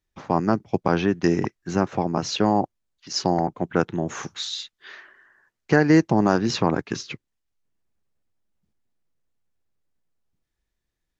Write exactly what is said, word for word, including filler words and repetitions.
parfois même propager des informations qui sont complètement fausses. Quel est ton avis sur la question?